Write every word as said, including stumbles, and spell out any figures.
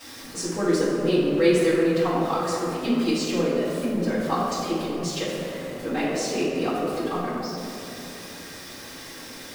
The supporters of the maiden raise their ready tomahawks with the impious joy that things are thought to take in mischief, though Magnus Stay be uplifted arms.